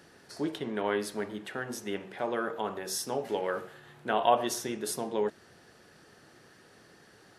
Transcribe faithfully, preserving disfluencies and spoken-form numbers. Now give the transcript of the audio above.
Squeaking noise when he turns the impeller on this snowblower. Now obviously the snowblower